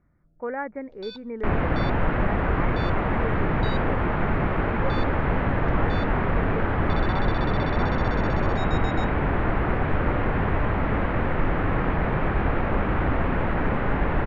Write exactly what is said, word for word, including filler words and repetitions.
collagen பதினெட்டிலிருந்து